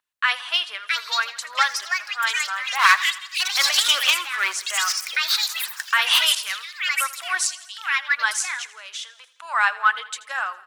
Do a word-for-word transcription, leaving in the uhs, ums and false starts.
I hate him for going to London behind my back and making inquiries about me. I hate him for forcing me into my situation before I wanted to go.